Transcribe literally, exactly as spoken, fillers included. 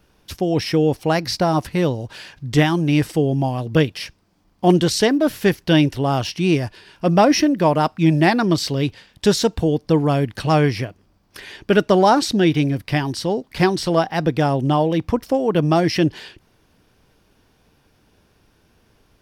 foreshore Flagstaff Hill down near Four Mile Beach. On December fifteenth last year, a motion got up unanimously to support the road closure. But at the last meeting of Council, Councillor Abigail Noley put forward a motion